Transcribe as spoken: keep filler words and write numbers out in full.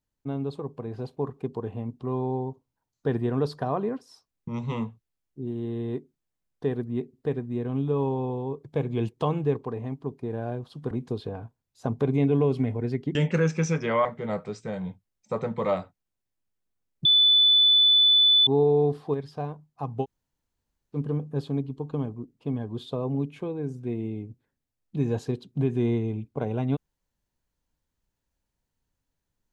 dando sorpresas porque, por ejemplo, perdieron los Cavaliers, Ujú. eh, perdi- perdieron lo, perdió el Thunder, por ejemplo, que era súper bonito, o sea, están perdiendo los mejores equipos. ¿Quién crees que se lleva el campeonato este año, esta temporada? Fuerza a Boston, siempre me- es un equipo que me, gu- que me ha gustado mucho desde, desde hace, desde el, por ahí el año